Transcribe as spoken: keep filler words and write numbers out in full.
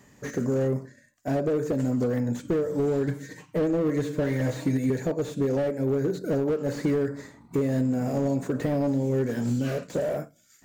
to grow. Uh, both in number and in spirit, Lord. And Lord, we just pray and ask you that you would help us to be a light and a witness, a witness here in uh, Longford Town, Lord, and that uh,